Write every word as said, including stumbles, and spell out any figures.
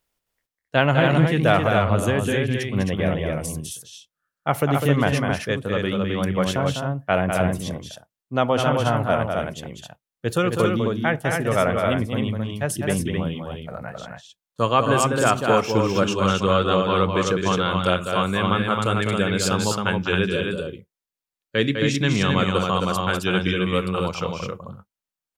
در نهایت اینکه در حال حاضر جای هیچگونه نگرانی نیستش. افرادی که مشکوک به ابتلا به این بیماری باشند قرنطینه میشن. نباشن هم قرنطینه میشن. به طور کلی هر کسی رو قرنطینه می‌کنیم کسی به این بیماری مبتلا نشه. تا قبل از اینکه اخبار شلوغش کند و آدم‌ها را بچپانند در خانه، من حتی نمی‌دانستم ما پنجره داریم. خیلی پیش نمی‌آمد بخوام از پنجره بیرون را تماشا کنم.